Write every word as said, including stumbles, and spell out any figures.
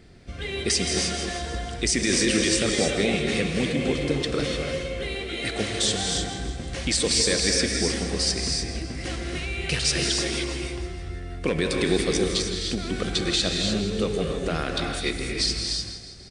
Esse, esse desejo de estar com alguém é muito importante para mim. É como um sonho. E só serve se for com você. Quer sair comigo? Prometo que vou fazer de tudo para te deixar muito à vontade e feliz.